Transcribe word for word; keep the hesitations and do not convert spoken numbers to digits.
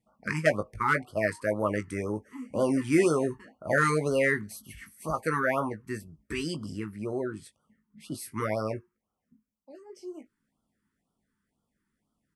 I have a podcast I want to do, and you are over there fucking around with this baby of yours. She's smiling. Isn't she?